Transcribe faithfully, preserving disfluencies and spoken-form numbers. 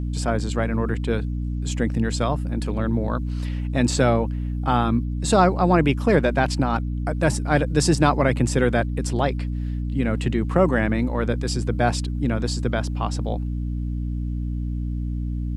exercises, right, in order to strengthen yourself and to learn more. And so um, so I, I want to be clear that that's not, that's I, this is not what I consider that it's like, you know, to do programming, or that this is the best, you know, this is the best possible